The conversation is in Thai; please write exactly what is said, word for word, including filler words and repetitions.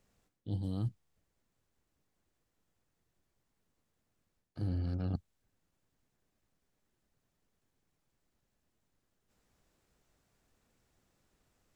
อือหืออืม